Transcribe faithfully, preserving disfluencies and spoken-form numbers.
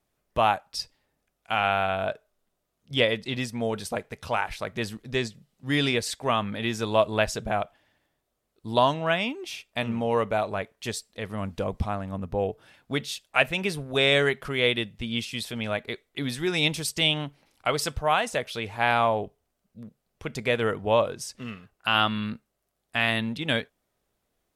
but uh, yeah, it, it is more just like the clash. Like there's there's really a scrum. It is a lot less about long range and mm. more about like just everyone dogpiling on the ball, which I think is where it created the issues for me. Like it, it was really interesting. I was surprised actually how put together it was. Mm. Um, and, you know,